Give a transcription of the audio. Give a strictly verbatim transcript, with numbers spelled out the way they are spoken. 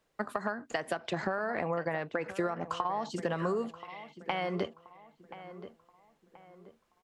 for her. That's up to her, and we're going to break through on the call. She's going to move, and and